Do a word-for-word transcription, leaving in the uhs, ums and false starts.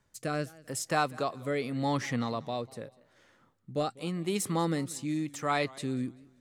Staff, staff got very emotional about it. But in these moments, you try to